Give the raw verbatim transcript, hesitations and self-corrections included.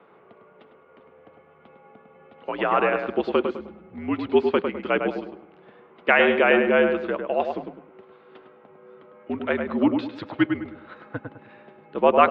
Oh ja, der erste Bossfight ist ein Multi-Bossfight gegen drei Bosse. Geil, geil, geil, das wäre awesome. Und ein Grund zu quitten. Da war